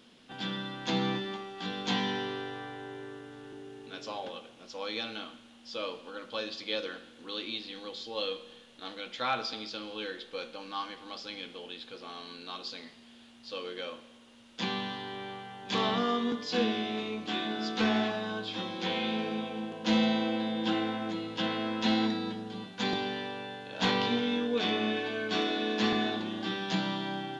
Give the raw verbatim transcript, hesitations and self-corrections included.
And that's all of it. That's all you got to know. So we're going to play this together, really easy and real slow. And I'm going to try to sing you some of the lyrics, but don't knock me for my singing abilities because I'm not a singer. So we go. Mama, take this badge from me. I can't wear it.